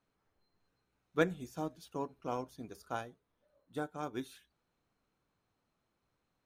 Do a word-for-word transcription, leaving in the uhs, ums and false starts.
When he saw the storm clouds in the sky, Jaka wished